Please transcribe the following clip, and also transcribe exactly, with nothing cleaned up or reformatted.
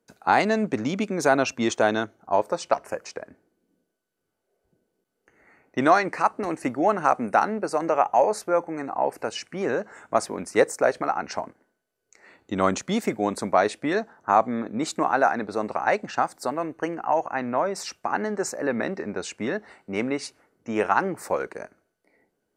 einen beliebigen seiner Spielsteine auf das Startfeld stellen. Die neuen Karten und Figuren haben dann besondere Auswirkungen auf das Spiel, was wir uns jetzt gleich mal anschauen. Die neuen Spielfiguren zum Beispiel haben nicht nur alle eine besondere Eigenschaft, sondern bringen auch ein neues spannendes Element in das Spiel, nämlich die Rangfolge.